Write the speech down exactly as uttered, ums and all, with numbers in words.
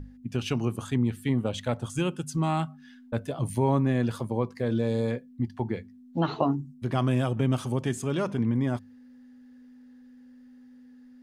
תרשום רווחים יפים וההשקעה תחזיר את עצמה, התיאבון לחברות כאלה מתפוגג. נכון. וגם הרבה מהחברות הישראליות, אני מניח,